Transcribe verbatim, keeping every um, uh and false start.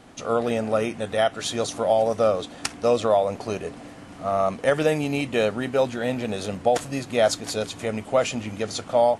early and late, and adapter seals for all of those. Those are all included. Um, everything you need to rebuild your engine is in both of these gasket sets. If you have any questions, you can give us a call.